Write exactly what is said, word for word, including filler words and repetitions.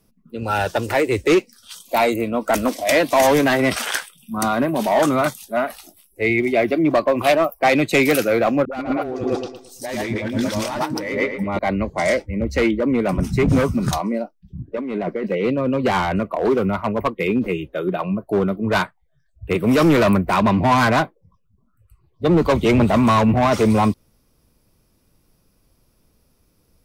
Nhưng mà Tâm thấy thì tiếc, cây thì nó cành nó khỏe to như này nè, mà nếu mà bỏ nữa đó thì bây giờ giống như bà con thấy đó, cây nó suy cái là tự động nó ra nó luôn, cây bị rễ mà cành nó khỏe thì nó suy, giống như là mình xiết nước mình thọm vậy đó, giống như là cái rễ nó nó già nó cỗi rồi nó không có phát triển thì tự động mấy cua nó cũng ra. Thì cũng giống như là mình tạo mầm hoa đó, giống như câu chuyện mình tạo mầm hoa thì mình làm